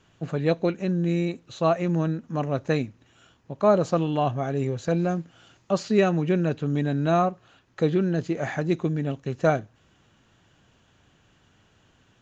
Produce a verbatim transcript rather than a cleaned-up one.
فليقل إني صائم مرتين. وقال صلى الله عليه وسلم: الصيام جنة من النار كجنة أحدكم من القتال.